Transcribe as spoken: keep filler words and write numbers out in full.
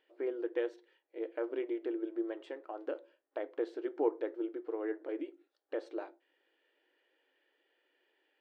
fail the test, every detail will be mentioned on the type test report that will be provided by the test lab.